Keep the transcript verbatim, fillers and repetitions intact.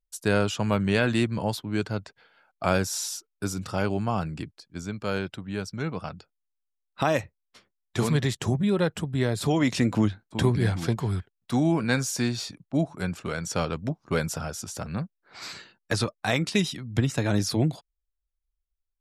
Dass der schon mal mehr Leben ausprobiert hat, als es in drei Romanen gibt. Wir sind bei Tobias Milbrand. Hi. Dürfen wir dich Tobi oder Tobias? Tobi klingt gut. Tobi, Tobi ja, klingt gut. Du nennst dich Buchinfluencer oder Buchfluencer heißt es dann, ne? Also eigentlich bin ich da gar nicht so ein